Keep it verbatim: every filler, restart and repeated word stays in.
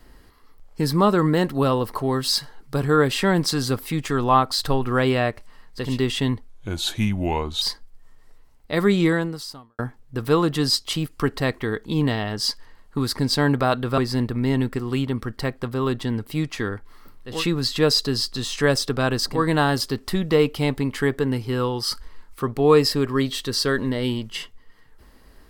His mother meant well, of course, but her assurances of future locks told Rayak the condition as he was. Every year in the summer, the village's chief protector, Inaz, who was concerned about developing into men who could lead and protect the village in the future, that she was just as distressed about his, organized a two-day camping trip in the hills for boys who had reached a certain age.